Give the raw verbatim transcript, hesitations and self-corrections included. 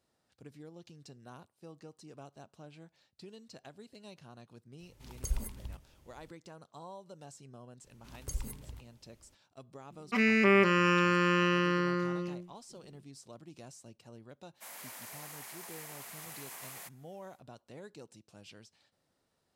But if you're looking to not feel guilty about that pleasure, tune in to Everything Iconic with me, Danny Pellegrino, where I break down all the messy moments and behind-the-scenes antics of Bravo's Iconic. I also interview celebrity guests like Kelly Ripa, Keke Palmer, Drew Barrymore, Cameron Diaz, and more about their guilty pleasures.